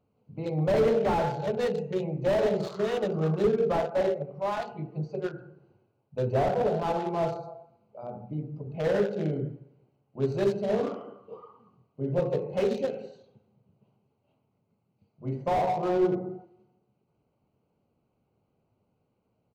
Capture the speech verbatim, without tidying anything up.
being made in God's image, being dead in sin and renewed by faith in Christ. We've considered the devil and how we must uh, be prepared to resist him. We've looked at patience. We've thought through